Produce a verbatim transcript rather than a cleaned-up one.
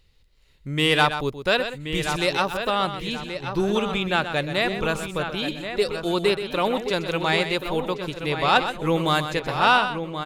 मेरा पुत्तर पिछले हफ्तांत गी दूरबीना कन्नै बृहस्पति ते ओह्दे त्र'ऊं चंद्रमाएं दे फोटो खिच्चने बाद रोमांचत हा।